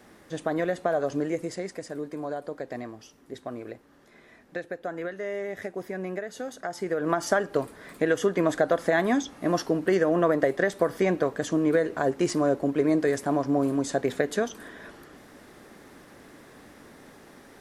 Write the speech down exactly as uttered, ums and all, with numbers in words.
españoles para dos mil dieciséis, que es el último dato que tenemos disponible. Respecto al nivel de ejecución de ingresos, ha sido el más alto en los últimos catorce años. Hemos cumplido un noventa y tres por ciento, que es un nivel altísimo de cumplimiento, y estamos muy, muy satisfechos.